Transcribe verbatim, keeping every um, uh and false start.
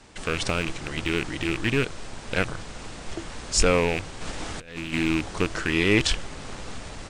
first time, you can redo it, redo it, redo it, ever. So then you click create,